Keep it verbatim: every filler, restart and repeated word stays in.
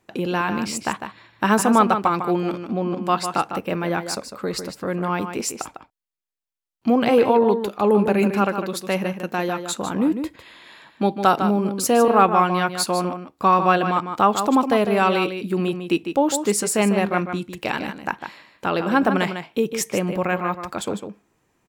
elämistä. Vähän, Vähän saman tapaan kuin mun vasta tekemä jakso Christopher Knightista. Mun ei ollut alun perin tarkoitus tehdä tätä jaksoa nyt, mutta mun seuraavaan jaksoon kaavailema taustamateriaali jumitti postissa sen verran pitkään, että tää oli vähän tämmönen extempore-ratkaisu.